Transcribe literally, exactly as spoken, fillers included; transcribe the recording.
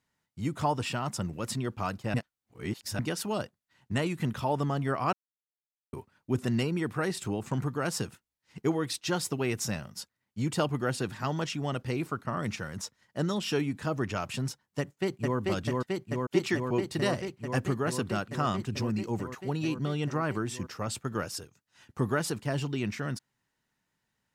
You call the shots on what's in your podcast. And guess what? Now you can call them on your auto with the Name Your Price tool from Progressive. It works just the way it sounds. You tell Progressive how much you want to pay for car insurance, and they'll show you coverage options that fit your budget. Fit your, fit your quote today at Progressive dot com to join the over twenty-eight million drivers who trust Progressive. Progressive Casualty Insurance.